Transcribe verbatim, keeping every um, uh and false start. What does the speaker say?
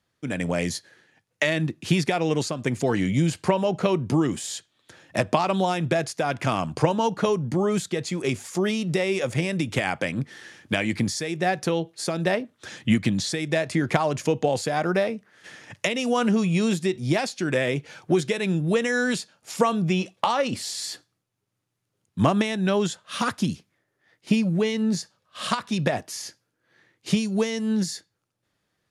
anyways. And he's got a little something for you. Use promo code Bruce at bottom line bets dot com. Promo code Bruce gets you a free day of handicapping. Now, you can save that till Sunday. You can save that to your college football Saturday. Anyone who used it yesterday was getting winners from the ice. My man knows hockey. He wins hockey bets. He wins